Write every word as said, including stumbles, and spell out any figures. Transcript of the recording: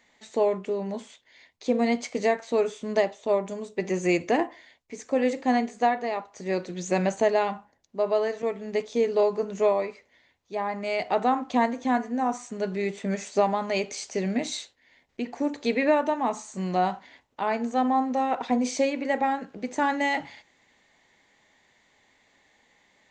sorduğumuz, kim öne çıkacak sorusunu da hep sorduğumuz bir diziydi. Psikolojik analizler de yaptırıyordu bize. Mesela babaları rolündeki Logan Roy. Yani adam kendi kendini aslında büyütmüş, zamanla yetiştirmiş. Bir kurt gibi bir adam aslında. Aynı zamanda hani şeyi bile ben bir tane